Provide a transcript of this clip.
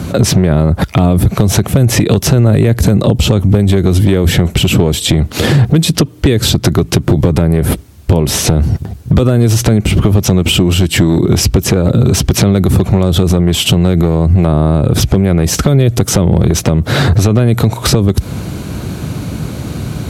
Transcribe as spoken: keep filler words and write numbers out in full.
zmian, a w konsekwencji ocena, jak ten obszar będzie rozwijał się w przyszłości. Będzie to pierwsze tego typu badanie w Polsce. Badanie zostanie przeprowadzone przy użyciu specja- specjalnego formularza zamieszczonego na wspomnianej stronie. Tak samo jest tam zadanie konkursowe,